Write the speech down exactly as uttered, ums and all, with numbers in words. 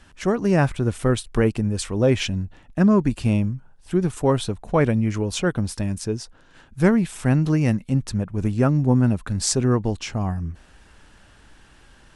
Shortly after the first break in this relation, Emo became, through the force of quite unusual circumstances, very friendly and intimate with a young woman of considerable charm.